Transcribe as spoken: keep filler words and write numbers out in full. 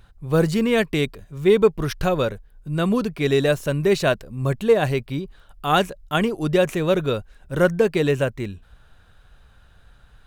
Virginia take web पृष्ठावर नमूद केलेल्या संदेशात म्हटले आहे की आज आणि उद्याचे वर्ग रद्द केले जातील.